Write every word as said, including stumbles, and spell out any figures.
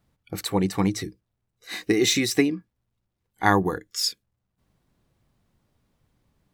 of twenty twenty-two. The issue's theme? Our words.